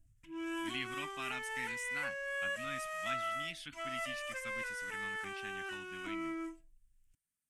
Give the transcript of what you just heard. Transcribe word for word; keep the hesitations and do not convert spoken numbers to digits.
Для Европы арабская весна – одно из важнейших политических событий со времен окончания Холодной войны.